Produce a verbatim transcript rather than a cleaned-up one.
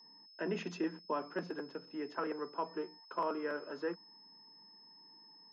Initiative by President of the Italian Republic Carlo Azeglio